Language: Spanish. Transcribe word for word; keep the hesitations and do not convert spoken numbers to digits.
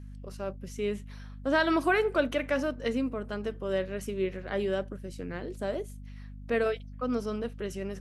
O sea, pues sí es... O sea, a lo mejor en cualquier caso es importante poder recibir ayuda profesional, ¿sabes? Pero ya cuando son depresiones